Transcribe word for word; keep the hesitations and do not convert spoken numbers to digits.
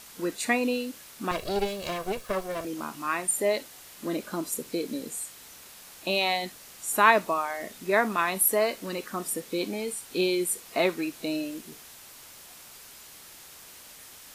with training, my eating, and reprogramming my mindset when it comes to fitness. And sidebar, your mindset when it comes to fitness is everything.